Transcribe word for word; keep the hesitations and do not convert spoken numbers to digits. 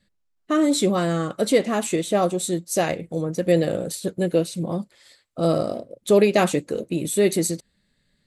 他很喜欢啊，而且他学校就是在我们这边的是那个什么呃州立大学隔壁，所以其实